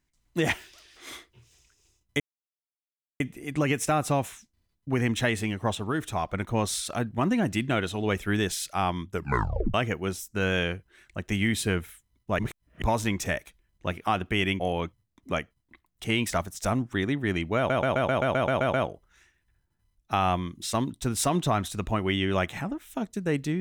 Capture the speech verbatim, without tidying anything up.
Yeah. It, it, it like it starts off with him chasing across a rooftop, and of course, I, one thing I did notice all the way through this, um, that like it was the like the use of like positing tech, like either beating or like keying stuff. It's done really, really well. well, well, well, well, well, well. Um, some to the, sometimes to the point where you're like, how the fuck did they do